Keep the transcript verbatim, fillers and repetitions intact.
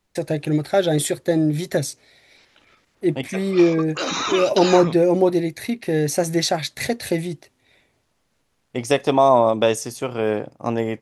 certain kilométrage à une certaine vitesse. Et Exact. puis, euh, euh, en mode, en mode électrique, euh, ça se décharge très très vite. Exactement. Ben, c'est sûr, euh, en